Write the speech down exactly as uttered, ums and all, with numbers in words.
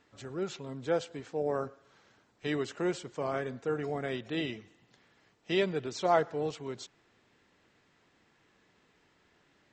Jerusalem just before he was crucified in thirty-one A D. He and the disciples would